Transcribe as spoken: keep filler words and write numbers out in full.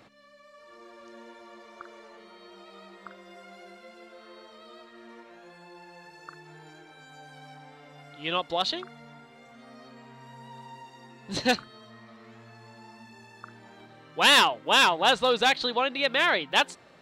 You're not blushing? Wow, wow, Laszlo's actually wanting to get married. That's